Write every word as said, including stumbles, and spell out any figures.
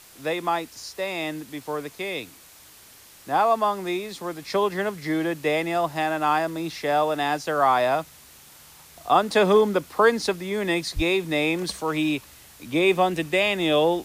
they might stand before the king. Now among these were the children of Judah, Daniel, Hananiah, Mishael, and Azariah, unto whom the prince of the eunuchs gave names, for he gave unto Daniel